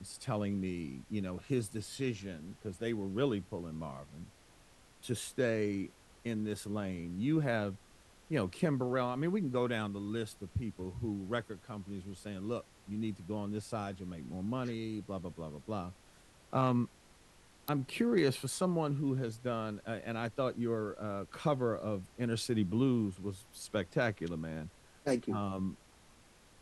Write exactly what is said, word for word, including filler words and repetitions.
telling me, you know, his decision, because they were really pulling Marvin, to stay in this lane. You have, you know, Kim Burrell. I mean, we can go down the list of people who record companies were saying, look, you need to go on this side, you'll make more money, blah, blah, blah, blah, blah. Um, I'm curious, for someone who has done, uh, and I thought your uh, cover of Inner City Blues was spectacular, man. Thank you. Um,